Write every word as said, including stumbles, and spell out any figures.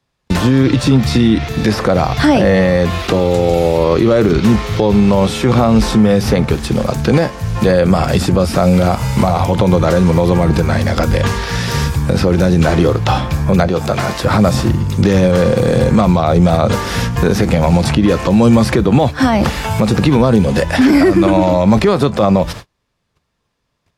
じゅういちにちですから、はい、えー、っといわゆる日本の主犯指名選挙っていうのがあってね、で、まあ、石破さんが、まあ、ほとんど誰にも望まれてない中で総理大臣になりよるとなりよったなっていう話で、まあまあ今世間は持ちきりやと思いますけども、はい、まあ、ちょっと気分悪いのであの、まあ、今日はちょっとあの